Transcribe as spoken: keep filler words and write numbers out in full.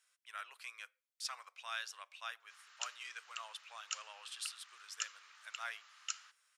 you know, looking at some of the players that I played with, I knew that when I was playing well, I was just as good as them, and, and they